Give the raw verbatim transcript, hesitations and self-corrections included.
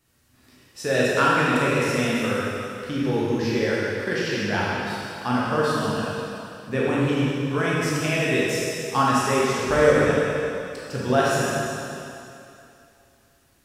says, I'm going to take a stand for people who share Christian values on a personal note. That when he brings candidates on a stage to pray over them, to bless them,